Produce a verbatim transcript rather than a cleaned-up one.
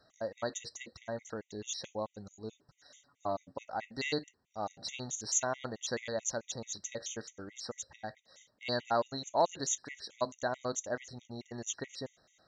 it might just take time for it to show up in the loop. Uh, but I did uh, change the sound and show you guys how to change the texture for the resource pack. And I'll leave all the description, all the downloads, everything you need in the description.